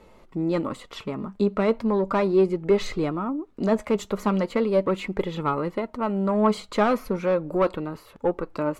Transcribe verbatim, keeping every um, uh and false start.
не носит шлема. И поэтому Лука ездит без шлема. Надо сказать, что в самом начале я очень переживала из-за этого, но сейчас уже год у нас опыта